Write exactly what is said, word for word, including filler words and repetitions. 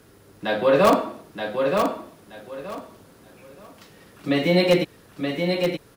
¿De acuerdo? ¿De acuerdo? ¿De acuerdo? ¿De acuerdo? Me tiene que... Me tiene que...